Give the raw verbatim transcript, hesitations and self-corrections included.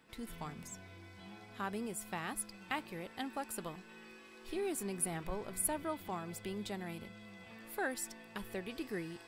tooth forms. Hobbing is fast, accurate, and flexible. Here is an example of several forms being generated. First, a thirty degree